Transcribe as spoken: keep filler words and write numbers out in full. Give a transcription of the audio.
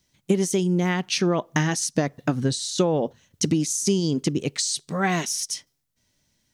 It is a natural aspect of the soul to be seen, to be expressed.